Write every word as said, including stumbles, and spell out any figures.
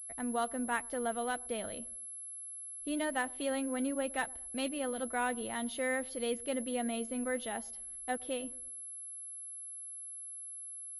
and welcome back to Level Up Daily. You know that feeling when you wake up, maybe a little groggy, unsure if today's gonna be amazing or just okay.